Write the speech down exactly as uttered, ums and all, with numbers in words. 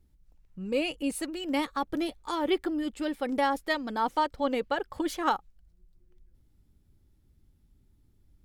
में इस म्हीनै अपने हर इक म्यूचुअल फंडै आस्तै मनाफा थ्होने पर खुश हा।